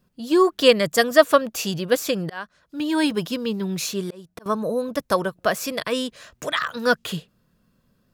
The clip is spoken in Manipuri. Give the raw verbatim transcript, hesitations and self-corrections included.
ꯌꯨ. ꯀꯦ. ꯅ ꯆꯪꯖꯐꯝ ꯊꯤꯔꯤꯕꯁꯤꯡꯗ ꯃꯤꯑꯣꯏꯕꯒꯤ ꯃꯤꯅꯨꯡꯁꯤ ꯂꯩꯇꯕ ꯃꯑꯣꯡꯗ ꯇꯧꯔꯛꯄ ꯑꯁꯤꯅ ꯑꯩ ꯄꯨꯔꯥ ꯉꯛꯈꯤ ꯫